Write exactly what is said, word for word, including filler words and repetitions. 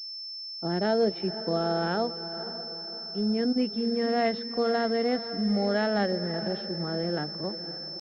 Paradoxikoa da hau, inondik inora eskola berez moralaren erresuma delako.